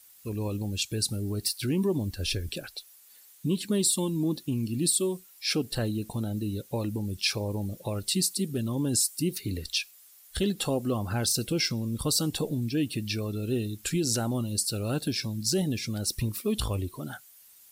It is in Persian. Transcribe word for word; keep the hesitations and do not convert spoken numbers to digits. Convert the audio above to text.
سولو آلبومش به اسم Wet Dream رو منتشر کرد. نیک میسون موند انگلیس و شد تهیه کننده آلبوم چهارم آرتیستی به نام استیو هیلچ. خیلی تابلو هم هر سه تاشون می‌خواستن تا اونجایی که جا داره توی زمان استراحتشون ذهنشون از پینک فلوید خالی کنن.